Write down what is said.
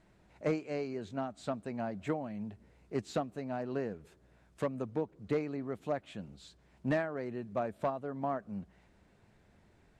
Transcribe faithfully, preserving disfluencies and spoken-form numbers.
A A is not something I joined, it's something I live. From the book Daily Reflections, narrated by Father Martin.